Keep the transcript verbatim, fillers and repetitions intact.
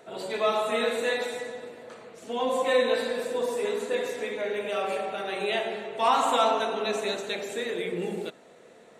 उसके बाद sales tax, small scale industries को सेल्स टैक्स पे करने की आवश्यकता नहीं है, पांच साल तक उन्हें सेल्स टैक्स से रिमूव कर